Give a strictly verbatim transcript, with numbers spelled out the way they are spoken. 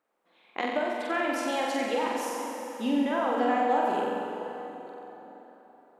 And both times he answered yes. You know that I love you.